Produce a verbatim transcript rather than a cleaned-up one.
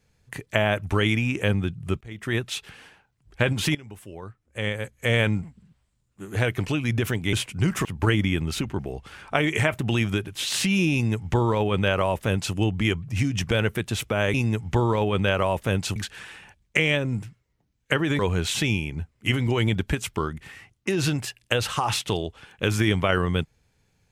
at Brady and the, the Patriots. Hadn't seen him before, and, and had a completely different game. Neutral to Brady in the Super Bowl. I have to believe that seeing Burrow in that offense will be a huge benefit to Spag. Seeing Burrow in that offense, and everything Burrow has seen, even going into Pittsburgh, isn't as hostile as the environment.